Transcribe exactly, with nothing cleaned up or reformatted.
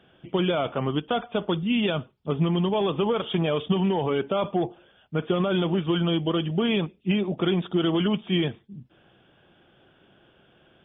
поляками. Відтак, ця подія ознаменувала завершення основного етапу національно-визвольної боротьби і української революції